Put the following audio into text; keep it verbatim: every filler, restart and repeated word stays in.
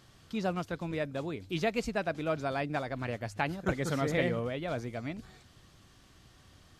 qui és el nostre convidat d'avui. I ja que he citat a pilots de l'any de la Maria Castanya, perquè són els sí. que jo veia, bàsicament,